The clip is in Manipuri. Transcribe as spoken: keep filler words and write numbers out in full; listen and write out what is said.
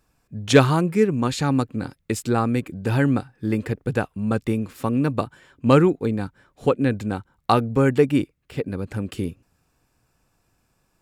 ꯖꯍꯥꯡꯒꯤꯔ ꯃꯁꯥꯃꯛꯅ ꯏꯁꯂꯥꯃꯤꯛ ꯙꯔꯃ ꯂꯤꯡꯈꯠꯄꯗ ꯃꯇꯦꯡ ꯐꯪꯅꯕ ꯃꯔꯨꯑꯣꯏꯅ ꯍꯣꯠꯅꯗꯨꯅ ꯑꯛꯕꯔꯗꯒꯤ ꯈꯦꯠꯅꯕ ꯊꯝꯈꯤ꯫